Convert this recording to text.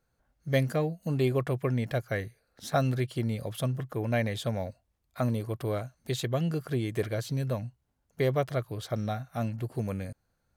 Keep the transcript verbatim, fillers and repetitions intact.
बेंकआव उन्दै गथ'फोरनि थाखाय सानरिखिनि अप्शनफोरखौ नायनाय समाव आंनि गथ'आ बेसेबां गोख्रैयै देरगासिनो दं, बे बाथ्राखौ सान्ना आं दुखु मोनो।